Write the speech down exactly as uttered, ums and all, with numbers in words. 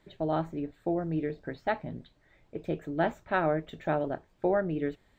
velocity of four meters per second, it takes less power to travel at four meters